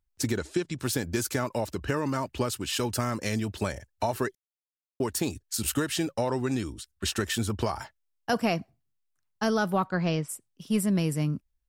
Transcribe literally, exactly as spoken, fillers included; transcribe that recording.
to get a fifty percent discount off the Paramount Plus with Showtime annual plan. Offer fourteenth. Subscription auto-renews. Restrictions apply. Okay. I love Walker Hayes. He's amazing.